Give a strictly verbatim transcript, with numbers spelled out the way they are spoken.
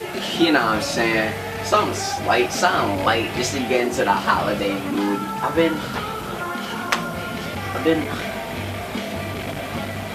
You know what I'm saying? Something slight, something light, just to get into the holiday mood. I've been, I've been.